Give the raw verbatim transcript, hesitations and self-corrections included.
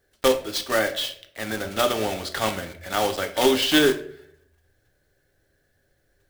felt the scratch, and then another one was coming, and I was like, oh shit.